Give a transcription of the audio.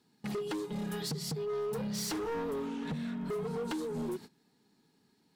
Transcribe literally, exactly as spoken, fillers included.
The universe is singing my song. Ooh.